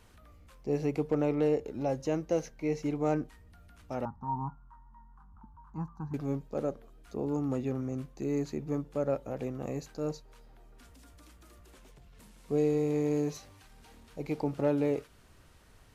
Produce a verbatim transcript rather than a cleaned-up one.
Entonces hay que ponerle las llantas que sirvan para todo. Estas sirven para todo, mayormente sirven para arena. Estas pues hay que comprarle